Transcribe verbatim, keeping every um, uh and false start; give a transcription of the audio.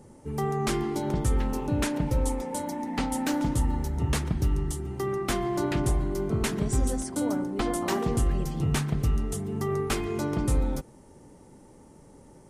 This is a Score Weaver audio preview.